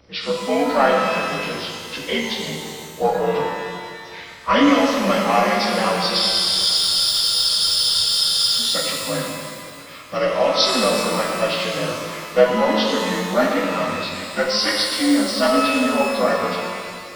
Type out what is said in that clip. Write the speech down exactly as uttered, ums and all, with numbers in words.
is for all driving temperatures to eighteen or older. I'm using my audience analysis such a plan, but I also know from my questionnaire that most of you recognize that sixteen and seventeen year old drivers